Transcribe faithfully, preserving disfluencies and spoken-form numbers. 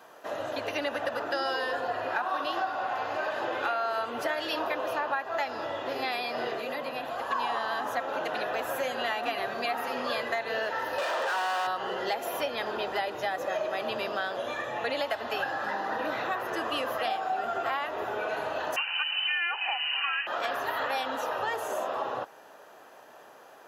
Kita kena betul-betul apa ni um, jalinkan persahabatan dengan you know dengan kita punya siapa kita punya person lah kan. Mimi rasa ni antara um, lesson yang Mimi belajar sekarang, di mana memang benda lain tak penting. You have to be a friend. You have as friends first.